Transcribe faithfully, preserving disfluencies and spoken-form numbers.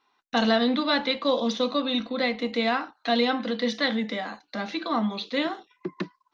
Parlamentu bateko osoko bilkura etetea, kalean protesta egitea, trafikoa moztea?